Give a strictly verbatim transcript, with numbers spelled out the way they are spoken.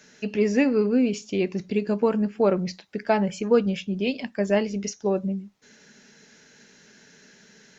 И призывы вывести этот переговорный форум из тупика на сегодняшний день оказались бесплодными.